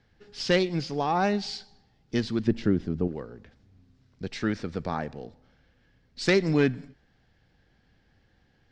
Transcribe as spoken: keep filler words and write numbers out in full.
Satan's lies is with the truth of the Word, the truth of the Bible. Satan would